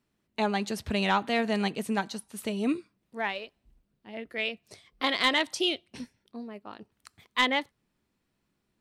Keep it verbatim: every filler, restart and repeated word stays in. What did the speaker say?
and like just putting it out there, then like isn't that just the same? Right. I agree. And N F T, oh my God. N F